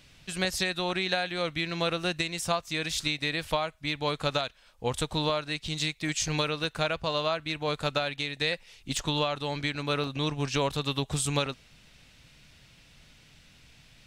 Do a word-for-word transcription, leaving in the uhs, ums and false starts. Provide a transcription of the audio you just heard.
yüz metreye doğru ilerliyor. Bir numaralı Deniz Hat yarış lideri, fark bir boy kadar. Orta kulvarda ikincilikte üç numaralı Karapala var, bir boy kadar geride. İç kulvarda on bir numaralı Nur Burcu, ortada dokuz numaralı